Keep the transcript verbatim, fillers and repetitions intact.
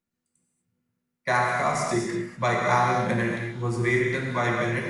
Kafka's Stick by Alan Bennett was rewritten by Bennett